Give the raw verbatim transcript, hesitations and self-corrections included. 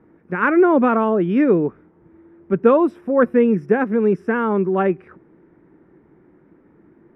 Now, I don't know about all of you, but those four things definitely sound like